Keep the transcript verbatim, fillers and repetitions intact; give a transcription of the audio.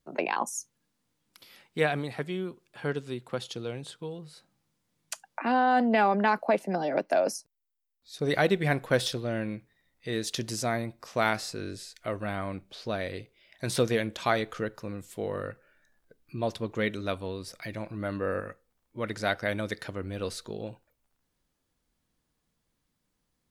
something else. Yeah, I mean, have you heard of the Quest to Learn schools? Uh, no, I'm not quite familiar with those. So the idea behind Quest to Learn is to design classes around play. And so their entire curriculum for multiple grade levels, I don't remember what exactly, I know they cover middle school.